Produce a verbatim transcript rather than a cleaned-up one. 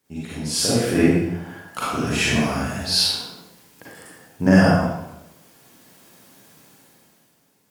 You can safely close your eyes. Now,